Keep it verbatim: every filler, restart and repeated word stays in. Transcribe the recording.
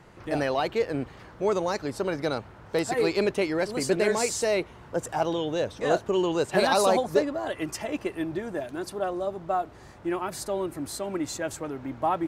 yeah. and they like it, and more than likely somebody's gonna basically hey, imitate your recipe, listen, but they might say, let's add a little this, or yeah. let's put a little this. And hey, that's I like the whole thing about it, and take it and do that. And that's what I love about, you know, I've stolen from so many chefs, whether it be Bobby